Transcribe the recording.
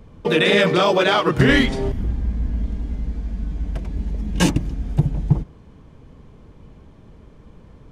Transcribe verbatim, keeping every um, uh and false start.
The damn blow without repeat.